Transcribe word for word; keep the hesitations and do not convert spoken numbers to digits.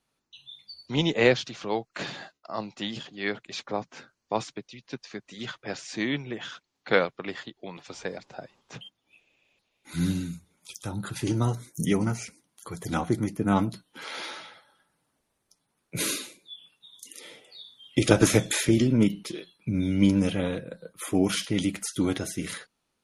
Meine erste Frage an dich, Jörg, ist gerade, was bedeutet für dich persönlich körperliche Unversehrtheit? Hm, danke vielmals, Jonas. Guten Abend miteinander. Ich glaube, es hat viel mit meiner Vorstellung zu tun, dass ich